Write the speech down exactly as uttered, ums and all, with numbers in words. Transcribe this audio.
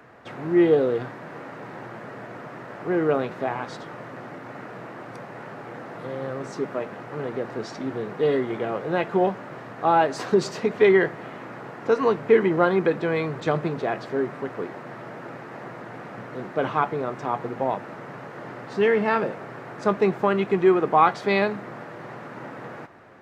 It's really, really running fast. And let's see if I can, I'm going to get this even. There you go. Isn't that cool? Uh, so the stick figure doesn't look, appear to be running, but doing jumping jacks very quickly. And, but hopping on top of the ball. So there you have it. Something fun you can do with a box fan.